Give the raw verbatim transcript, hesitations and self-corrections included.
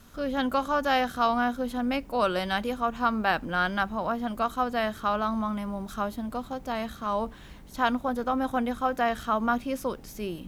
คือฉันก็เข้าใจเขาไงคือฉันไม่โกรธเลยนะที่เขาทำแบบนั้นนะเพราะว่าฉันก็เข้าใจเขาลองมองในมุมเขาฉันก็เข้าใจเขาฉันควรจะต้องเป็นคนที่เข้าใจเขามากที่สุดสิ